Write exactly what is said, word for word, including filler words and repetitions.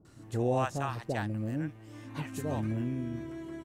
좋아서 하지 않으면 할 수가 없는